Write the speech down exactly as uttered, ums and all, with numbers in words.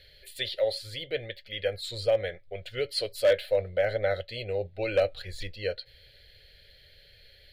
sich aus sieben Mitgliedern zusammen und wird zurzeit von Bernardino Bulla präsidiert.